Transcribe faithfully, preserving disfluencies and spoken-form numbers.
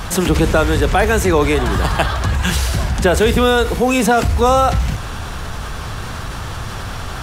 했으면 좋겠다면 이제 빨간색 어게인입니다. 자, 저희 팀은 홍이삭과